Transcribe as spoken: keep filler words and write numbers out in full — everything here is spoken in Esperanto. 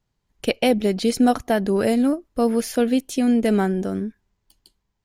Ke eble ĝismorta duelo povus solvi tiun demandon.